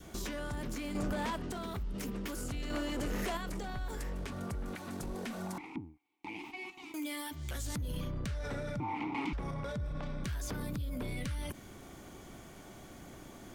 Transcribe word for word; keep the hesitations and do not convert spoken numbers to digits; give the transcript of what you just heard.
Еще один глоток, и после выдоха вдох. Мне позвони, позвони мне.